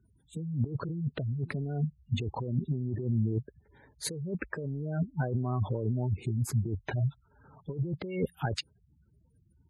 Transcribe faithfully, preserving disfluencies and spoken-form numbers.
ᱤᱧ ᱫᱩᱠ ᱨᱤᱧ ᱛᱟᱦᱮᱸ ᱠᱟᱱᱟ ᱡᱚᱠᱷᱚᱱ ᱤᱧᱨᱮᱱ ᱢᱤᱫ ᱥᱚᱦᱮᱫ ᱠᱟᱹᱢᱤᱭᱟᱹ ᱟᱭᱢᱟ ᱦᱚᱲᱢᱚ ᱦᱤᱸᱥ ᱵᱤᱨᱛᱷᱟ ᱚᱡᱮᱛᱮ ᱟᱪ